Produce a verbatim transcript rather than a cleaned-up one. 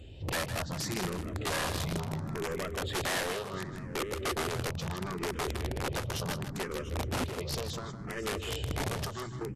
has nacido, que has sido un problema considerado de personas de izquierdas. Seis años, mucho tiempo.